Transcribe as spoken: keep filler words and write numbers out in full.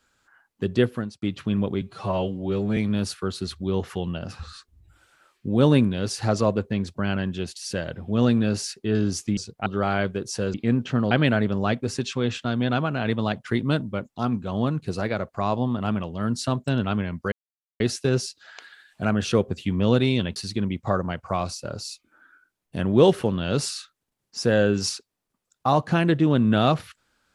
the difference between what we call willingness versus willfulness. Willingness has all the things Brannon just said. Willingness is the drive that says internal, I may not even like the situation I'm in. I might not even like treatment, but I'm going because I got a problem and I'm going to learn something and I'm going to embrace this and I'm going to show up with humility and this is going to be part of my process. And willfulness says, I'll kind of do enough